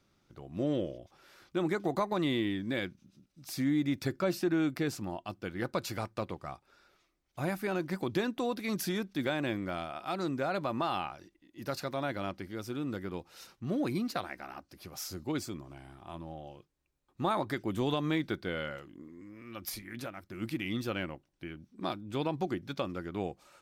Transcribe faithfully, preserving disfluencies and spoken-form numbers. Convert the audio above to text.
ども、でも結構過去にね、梅雨入り撤回してるケースもあったり、やっぱ違ったとか、あやふやな結構伝統的に梅雨っていう概念があるんであれば、まあ、致し方ないかなって気がするんだけど、もういいんじゃないかなって気はすごいするのね。あの、前は結構冗談めいてて、梅雨じゃなくて雨季でいいんじゃねえのっていう、まあ冗談っぽく言ってたんだけど、